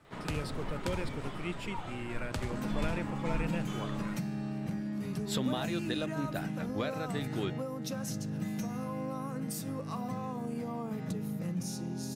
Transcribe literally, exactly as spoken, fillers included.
Ascoltatori e ascoltatrici di Radio Popolare e Popolare Network. Sommario della puntata: Guerra del Golfo.